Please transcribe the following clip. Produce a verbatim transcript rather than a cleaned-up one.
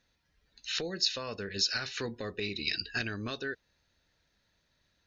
Ford's father is Afro-Barbadian and her mother